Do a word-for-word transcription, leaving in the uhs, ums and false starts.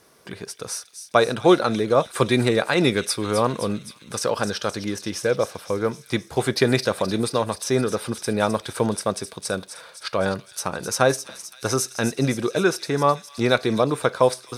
ist das. Bei And-Hold-Anleger, von denen hier ja einige zuhören und was ja auch eine Strategie ist, die ich selber verfolge, die profitieren nicht davon. Die müssen auch nach zehn oder fünfzehn Jahren noch die fünfundzwanzig Prozent Steuern zahlen. Das heißt, das ist ein individuelles Thema. Je nachdem, wann du verkaufst,